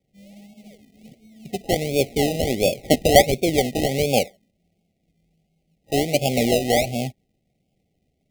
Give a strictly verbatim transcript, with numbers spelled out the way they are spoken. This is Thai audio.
ทุกคนจะซื้อมาอีกอะช็อกโกแลตในตู้เย็นก็ยังไม่หมดซื้อมาทำมาเยอะแยะฮะ